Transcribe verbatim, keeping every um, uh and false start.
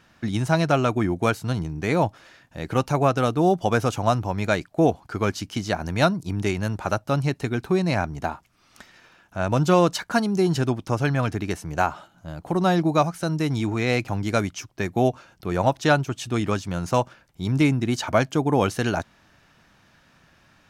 인상해달라고 요구할 수는 있는데요. 그렇다고 하더라도 법에서 정한 범위가 있고 그걸 지키지 않으면 임대인은 받았던 혜택을 토해내야 합니다. 먼저 착한 임대인 제도부터 설명을 드리겠습니다. 코로나십구가 확산된 이후에 경기가 위축되고 또 영업 제한 조치도 이뤄지면서 임대인들이 자발적으로 월세를 낮